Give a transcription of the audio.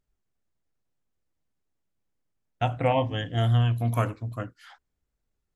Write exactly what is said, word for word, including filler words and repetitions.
Da prova, é. Aham, concordo, concordo.